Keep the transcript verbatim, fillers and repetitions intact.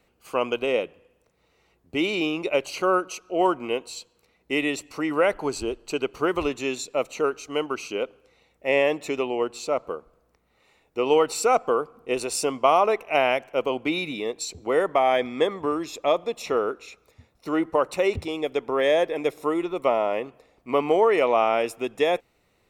from the dead. Being a church ordinance, it is prerequisite to the privileges of church membership and to the Lord's Supper. The Lord's Supper is a symbolic act of obedience whereby members of the church, through partaking of the bread and the fruit of the vine, memorialize the death